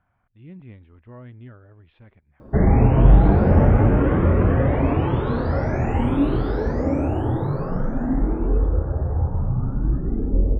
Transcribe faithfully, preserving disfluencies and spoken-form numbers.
The Indians were drawing nearer every second now.